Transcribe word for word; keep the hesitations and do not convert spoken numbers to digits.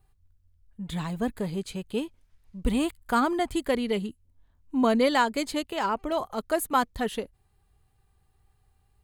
Driver કહે છે કે, બ્રેક કામ નથી કરી રહી. મને લાગે છે કે આપણો અકસ્માત થશે.